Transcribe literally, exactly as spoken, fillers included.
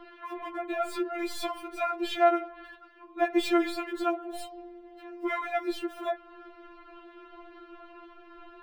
Although my dance already softens out the shadow, let me show you some examples where we have this reflect.